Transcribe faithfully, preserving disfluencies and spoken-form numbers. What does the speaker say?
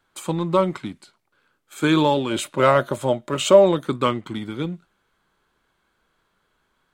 van een danklied. Veelal is sprake van persoonlijke dankliederen